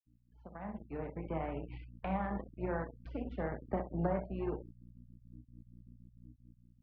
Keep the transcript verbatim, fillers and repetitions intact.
surrounded you every day, and your teacher that led you